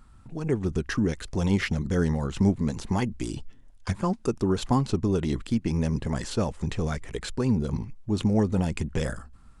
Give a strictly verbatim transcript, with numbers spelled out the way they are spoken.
Whatever the true explanation of Barrymore's movements might be, I felt that the responsibility of keeping them to myself until I could explain them was more than I could bear.